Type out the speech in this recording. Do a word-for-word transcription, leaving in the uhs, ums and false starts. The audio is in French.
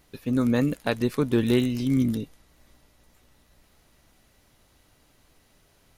ce phénomène à défaut de l'éliminer.